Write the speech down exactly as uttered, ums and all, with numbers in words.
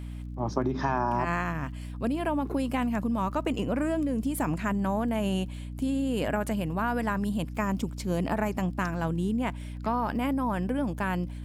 อ๋อสวัสดีครับค่ะวันนี้เรามาคุยกันค่ะคุณหมอก็เป็นอีกเรื่องนึงที่สำคัญเนาะในที่เราจะเห็นว่าเวลามีเหตุการณ์ฉุกเฉินอะไรต่างๆเหล่านี้เนี่ยก็แน่นอนเรื่องของการ